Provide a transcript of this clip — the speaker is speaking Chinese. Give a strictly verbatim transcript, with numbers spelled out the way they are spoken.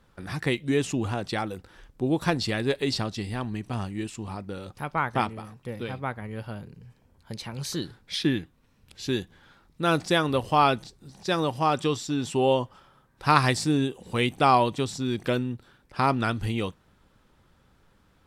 他可以约束他的家人，不过看起来这 A 小姐像没办法约束他的爸爸，他爸对, 对他爸感觉很很强势，是是。那这样的话，这样的话就是说，她还是回到就是跟她男朋友